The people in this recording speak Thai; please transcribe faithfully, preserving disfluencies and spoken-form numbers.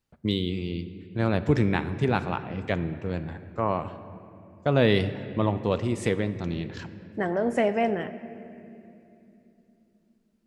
มีเรียกว่าอะไรพูดถึงหนังที่หลากหลายกันด้วยนะก็ก็เลยมาลงตัวที่เซเว่นตอนนี้นะครับหนังเรื่องเซเว่นอะ